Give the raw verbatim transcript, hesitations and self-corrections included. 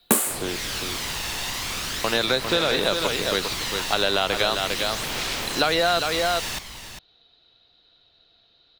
Sí, sí. Con el resto con el de la vida, porque, pues, pues a la larga, a la, larga la vida, la vida